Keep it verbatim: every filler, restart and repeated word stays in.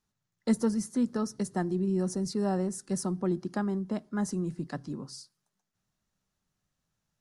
Estos distritos están divididos en ciudades que son políticamente más significativos.